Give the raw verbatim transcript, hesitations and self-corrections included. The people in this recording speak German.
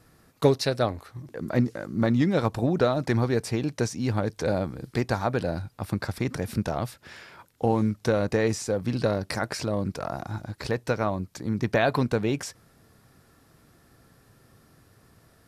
Gott sei Dank. Mein, mein jüngerer Bruder, dem habe ich erzählt, dass ich heute äh, Peter Habeler auf einen Café treffen darf. Und äh, der ist äh, wilder Kraxler und äh, Kletterer und in die Berge unterwegs.